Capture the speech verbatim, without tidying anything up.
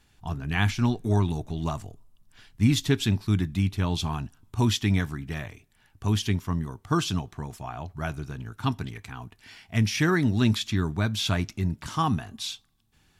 on the national or local level. These tips included details on posting every day, posting from your personal profile rather than your company account, and sharing links to your website in comments.